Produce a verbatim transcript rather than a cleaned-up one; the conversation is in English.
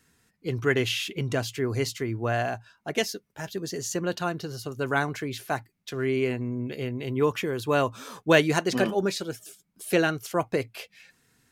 in British industrial history, where I guess perhaps it was at a similar time to the sort of the Rowntree factory in, in, in Yorkshire as well, where you had this kind mm. of almost sort of philanthropic